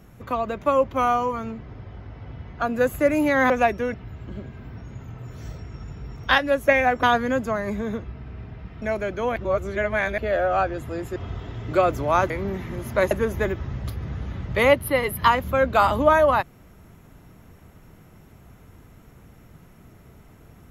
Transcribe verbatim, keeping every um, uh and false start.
We called the Popo, and I'm just sitting here. I was like, dude, I'm just saying I'm having a joint. No, they're doing what's legitimate care, obviously. God's watching, especially this little bitches. I forgot who I was.